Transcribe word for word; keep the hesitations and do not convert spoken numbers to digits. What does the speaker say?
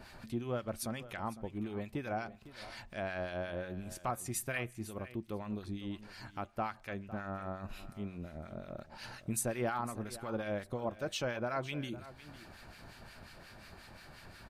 ventidue persone in campo più lui ventitré, eh, in spazi stretti, soprattutto quando si attacca in, in, in Serie A, no, con le squadre corte eccetera, quindi